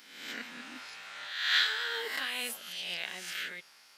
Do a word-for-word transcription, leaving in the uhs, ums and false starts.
Guys, I'm